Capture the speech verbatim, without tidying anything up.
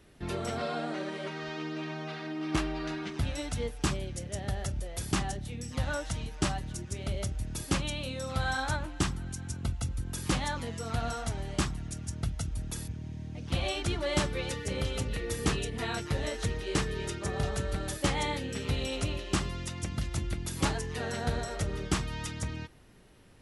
You just gave it up, but how'd you know she's what you really want? Tell me, boy, I gave you everything you need. How could she give you more than me?